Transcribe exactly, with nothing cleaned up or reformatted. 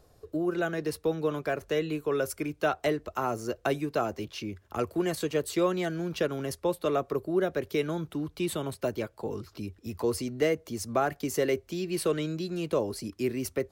Urlano ed espongono cartelli con la scritta Help Us, aiutateci. Alcune associazioni annunciano un esposto alla procura perché non tutti sono stati accolti. I cosiddetti sbarchi selettivi sono indignitosi, irrispettati